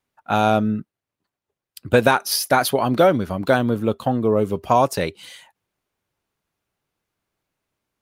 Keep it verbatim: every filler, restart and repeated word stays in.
Um, but that's that's what I'm going with. I'm going with Lokonga over Partey.